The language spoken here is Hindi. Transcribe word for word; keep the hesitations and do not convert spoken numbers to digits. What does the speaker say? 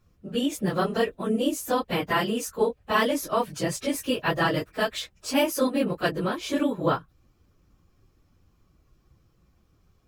बीस नवंबर उन्नीस सौ पैंतालीस को पैलेस ऑफ जस्टिस के अदालत कक्ष छह सौ में मुकदमा शुरू हुआ।